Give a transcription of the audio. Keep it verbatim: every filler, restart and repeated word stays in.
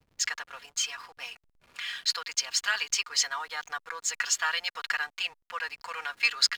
провинција Хубеј. Стотици австралици кои се наоѓаат на брод за крстарење под карантин поради коронавирус